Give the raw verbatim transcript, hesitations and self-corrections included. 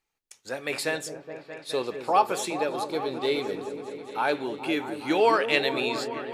Does that make sense? So the prophecy that was given David, I will give your enemies